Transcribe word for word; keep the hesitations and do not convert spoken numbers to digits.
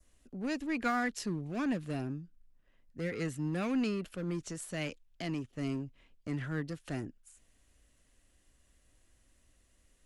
With regard to one of them, there is no need for me to say anything in her defense.